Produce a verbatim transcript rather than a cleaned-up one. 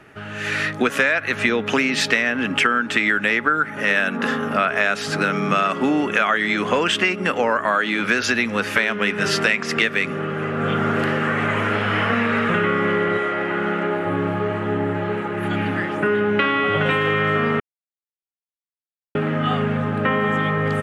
With that, if you'll please stand and turn to your neighbor and uh, ask them, uh, who are you hosting or are you visiting with family this Thanksgiving?